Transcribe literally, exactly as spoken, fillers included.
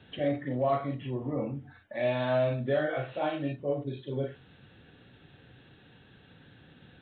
Chance can walk into a room, and their assignment both is to look